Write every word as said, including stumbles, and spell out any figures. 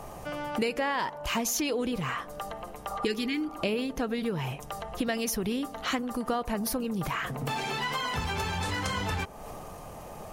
내가 다시 오리라. 여기는 에이더블유알 희망의 소리 한국어 방송입니다.